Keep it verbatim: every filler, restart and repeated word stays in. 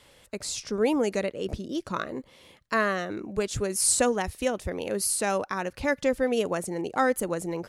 extremely good at A P Econ, um, which was so left field for me. It was so out of character for me. It wasn't in the arts. It wasn't in